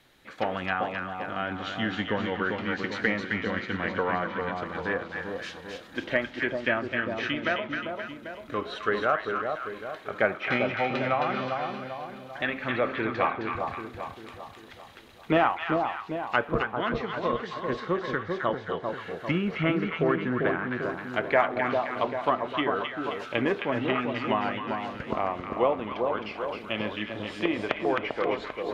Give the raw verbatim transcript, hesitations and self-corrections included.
falling out. Uh, I'm just usually going over to these expansion joints in my garage joints, and that's it. The tank sits down here in the sheet metal, goes straight up. I've got a chain holding it on, and it comes up to the top. Now, I put a bunch of hooks, because hooks are helpful. These hang the cords in the back. I've got one up front here, and this one hangs my um, welding torch, and as you can see, the torch goes